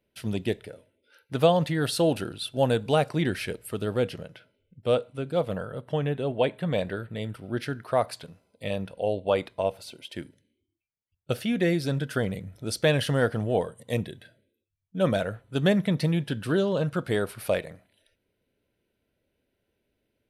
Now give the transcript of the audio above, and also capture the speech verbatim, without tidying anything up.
from the get-go. The volunteer soldiers wanted black leadership for their regiment, but the governor appointed a white commander named Richard Croxton, and all white officers too. A few days into training, the Spanish-American War ended. No matter, the men continued to drill and prepare for fighting.